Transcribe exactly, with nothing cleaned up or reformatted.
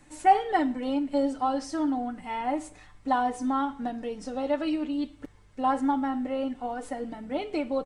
Cell membrane is also known as plasma membrane. So wherever you read plasma membrane or cell membrane, they both